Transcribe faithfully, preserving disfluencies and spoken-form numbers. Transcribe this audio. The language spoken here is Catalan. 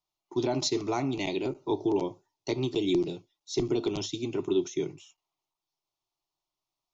Podran ser en blanc i negre o color, tècnica lliure, sempre que no siguin reproduccions.